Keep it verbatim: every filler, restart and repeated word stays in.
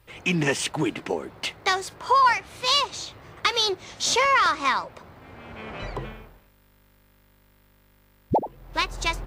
In the squid port. Those poor fish! I mean, sure I'll help. Let's just